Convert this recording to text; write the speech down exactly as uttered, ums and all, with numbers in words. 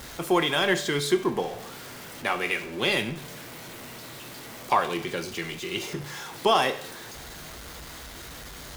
the forty-niners to a Super Bowl. Now, they didn't win, partly because of Jimmy G, but